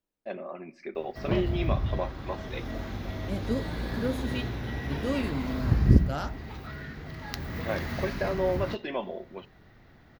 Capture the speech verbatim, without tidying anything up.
あの、あるんですけど、それに今ハマってますね。え、どクロスフィットってどういうものなんですか？はい。これってあの、まあ、ちょっと今もご